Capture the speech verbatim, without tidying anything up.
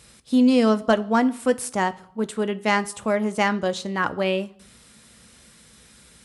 He knew of but one footstep which would advance toward his ambush in that way.